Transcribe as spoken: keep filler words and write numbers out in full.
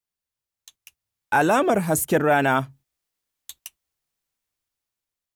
Alamar hasken rana